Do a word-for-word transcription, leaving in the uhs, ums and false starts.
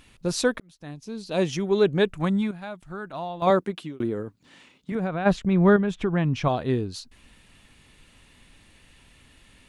The circumstances, as you will admit when you have heard all, are peculiar. You have asked me where Mister Renshaw is.